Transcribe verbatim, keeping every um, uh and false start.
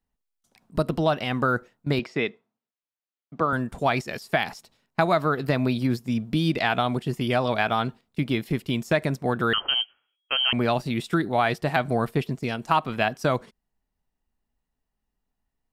but the Blood Amber makes it burn twice as fast. However, then we use the Bead add-on, which is the yellow add-on, to give fifteen seconds more duration. And we also use Streetwise to have more efficiency on top of that. So